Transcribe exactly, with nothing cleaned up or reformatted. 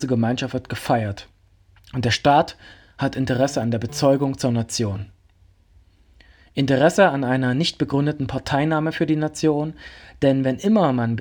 Die Gemeinschaft wird gefeiert. Und der Staat hat Interesse an der Bezeugung zur Nation. Interesse an einer nicht begründeten Parteinahme für die Nation, denn wenn immer man